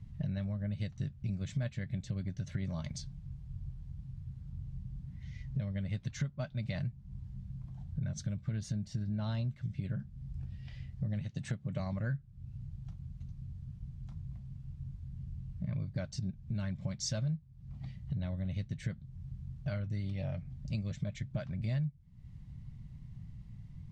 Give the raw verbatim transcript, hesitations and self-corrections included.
and then we're going to hit the English metric until we get the three lines. Then we're going to hit the trip button again, and that's going to put us into the nine computer. We're going to hit the trip odometer, and we've got to nine point seven. And now we're going to hit the trip or the uh, English metric button again,